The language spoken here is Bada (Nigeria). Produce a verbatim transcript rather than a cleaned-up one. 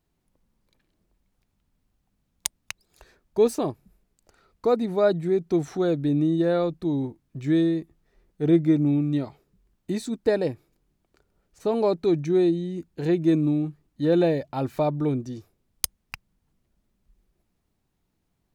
Kosa Côte d'Ivoire jue'e tofue beni yaoto jue'e reggae niao. Isu tele songo to jue'e reggae nu yele Alpha Blondy.